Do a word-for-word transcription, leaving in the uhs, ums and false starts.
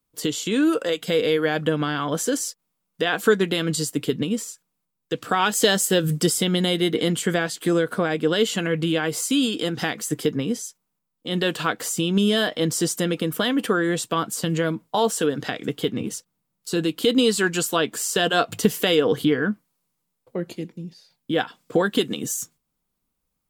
tissue, aka rhabdomyolysis. That further damages the kidneys. The process of disseminated intravascular coagulation, or D I C, impacts the kidneys. Endotoxemia and systemic inflammatory response syndrome also impact the kidneys. So the kidneys are just like set up to fail here. Poor kidneys. Yeah, poor kidneys.